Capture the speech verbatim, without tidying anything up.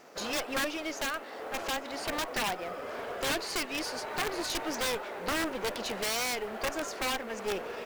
E hoje ele está na fase de somatória. Todos os serviços, todos os tipos de dúvida que tiveram, todas as formas de